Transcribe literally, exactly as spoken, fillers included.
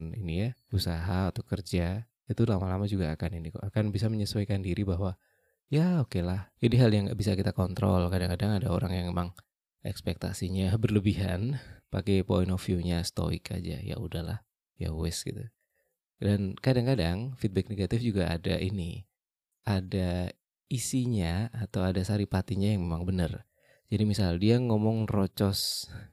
ini ya, usaha atau kerja, itu lama-lama juga akan ini kok, akan bisa menyesuaikan diri bahwa ya oke okay lah, ini hal yang gak bisa kita kontrol. Kadang-kadang ada orang yang emang ekspektasinya berlebihan, pakai point of view-nya stoik aja, ya udahlah, ya wes gitu. Dan kadang-kadang feedback negatif juga ada ini, ada isinya atau ada saripatinya yang memang benar. Jadi misal dia ngomong rocos